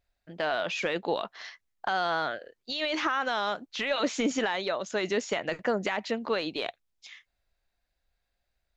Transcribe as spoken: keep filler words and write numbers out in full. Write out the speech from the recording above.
的水果，呃，因为它呢只有新西兰有，所以就显得更加珍贵一点。